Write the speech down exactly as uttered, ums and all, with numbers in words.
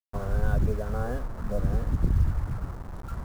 आगे जाना है, उधर है